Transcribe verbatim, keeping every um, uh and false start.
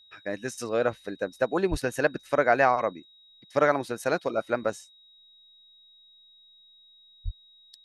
كانت لسه صغيره في التمثيل. طب قول لي مسلسلات بتتفرج عليها عربي، بتتفرج على مسلسلات ولا افلام بس؟